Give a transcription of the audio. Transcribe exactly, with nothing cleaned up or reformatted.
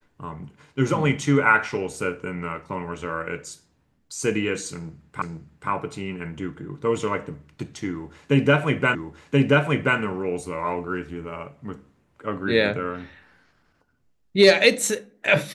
Um, there's only two actual Sith in the Clone Wars era. It's Sidious and Palpatine and Dooku. Those are like the, the two. They definitely bend. They definitely bend the rules, though. I'll agree with you that. With agree with you Yeah. there. Yeah, it's